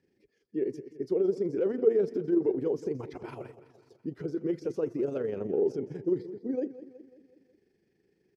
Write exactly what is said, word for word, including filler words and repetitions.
You know, it's, it's one of those things that everybody has to do, but we don't say much about it because it makes us like the other animals. And we, we like,